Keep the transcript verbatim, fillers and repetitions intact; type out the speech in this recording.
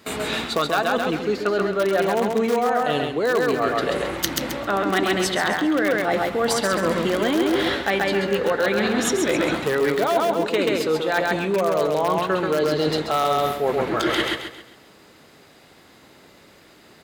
So on that note, can you please tell everybody at home who you are and where we are today? Uh, my name is Jackie. We're at Life Force Herbal Healing. I do the ordering and receiving. There we go. Okay, so Jackie, you are a long-term resident of Fort McMurray.